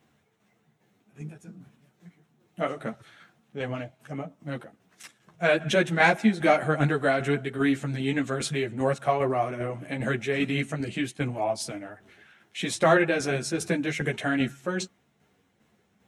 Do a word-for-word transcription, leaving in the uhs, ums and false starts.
I think that's it. Oh, okay. They want to come up? Okay. Uh, Judge Matthews got her undergraduate degree from the University of North Colorado and her J D from the Houston Law Center. She started as an assistant district attorney first